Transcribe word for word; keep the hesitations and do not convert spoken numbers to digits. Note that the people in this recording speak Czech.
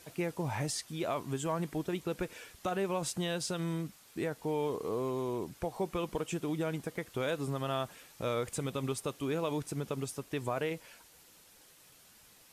taky jako hezký a vizuálně poutavý klipy. Tady vlastně jsem jako uh, pochopil, proč je to udělaný tak, jak to je, to znamená, uh, chceme tam dostat tu ihlavu, chceme tam dostat ty vary